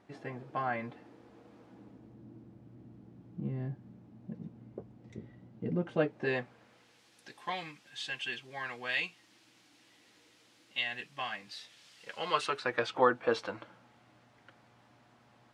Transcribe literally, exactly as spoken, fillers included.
these things bind. Yeah, it looks like the the chrome essentially is worn away, and it binds. It almost looks like a scored piston.